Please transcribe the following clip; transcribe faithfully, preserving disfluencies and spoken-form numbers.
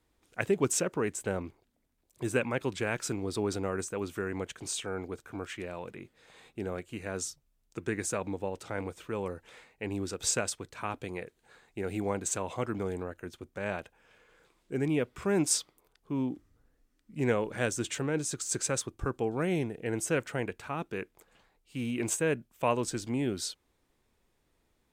I think what separates them is that Michael Jackson was always an artist that was very much concerned with commerciality. You know, like he has the biggest album of all time with Thriller, and he was obsessed with topping it. You know, he wanted to sell one hundred million records with Bad. And then you have Prince, who, you know, has this tremendous success with Purple Rain, and instead of trying to top it, he instead follows his muse.